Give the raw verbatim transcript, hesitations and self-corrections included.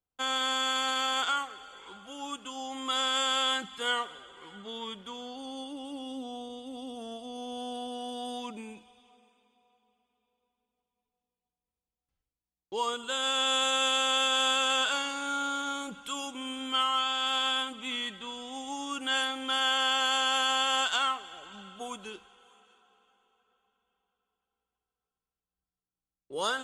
أعبد ما تعبدون ولا أنتم عابدون ما أعبد ولا